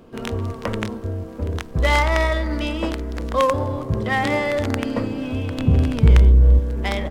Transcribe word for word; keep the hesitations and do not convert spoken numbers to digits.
Tell me, oh, tell me.